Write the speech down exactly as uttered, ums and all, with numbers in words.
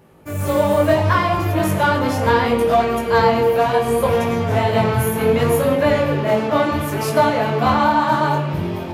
So beeinflusst war mich Neid und Eifersucht, wer lässt sie mir zum Willen und sind steuerbar.